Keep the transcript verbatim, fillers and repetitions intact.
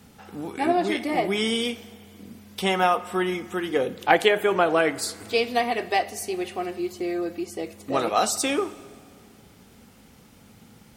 None of us we, are dead. We came out pretty pretty good. I can't feel my legs. James and I had a bet to see which one of you two would be sick today. One of us two?